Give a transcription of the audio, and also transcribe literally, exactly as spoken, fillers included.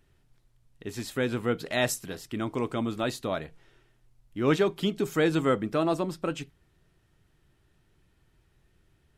esses phrasal verbs extras que não colocamos na história. E hoje é o quinto phrasal verb, então nós vamos praticar.